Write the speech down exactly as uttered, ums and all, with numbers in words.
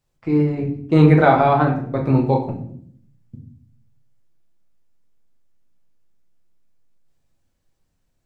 ¿Qué, qué- en qué trabajabas antes? Cuéntame un poco.